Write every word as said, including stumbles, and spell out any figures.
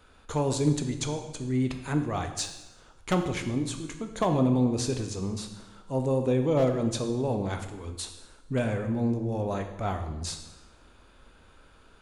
causing to be taught to read and write, accomplishments which were common among the citizens, although they were, until long afterwards, rare among the warlike barons.